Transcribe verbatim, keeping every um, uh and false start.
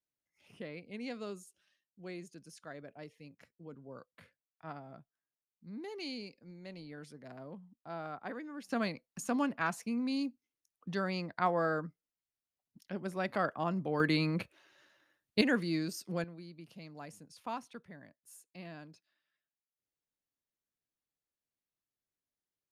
Okay, any of those ways to describe it, I think would work. Uh, many, many years ago, uh, I remember someone someone asking me during our it was like our onboarding interviews when we became licensed foster parents, and